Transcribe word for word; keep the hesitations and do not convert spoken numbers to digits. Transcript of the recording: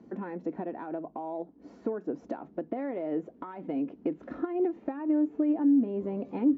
times to cut it out of all sorts of stuff. But there it is. I think it's kind of fabulously amazing and